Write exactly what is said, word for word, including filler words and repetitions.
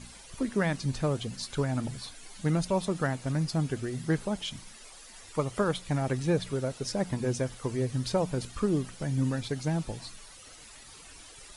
If we grant intelligence to animals, we must also grant them in some degree reflection, for the first cannot exist without the second, as F. Cuvier himself has proved by numerous examples.